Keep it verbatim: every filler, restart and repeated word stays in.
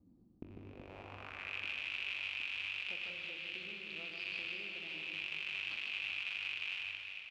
Покажи фильм двадцать один грамм.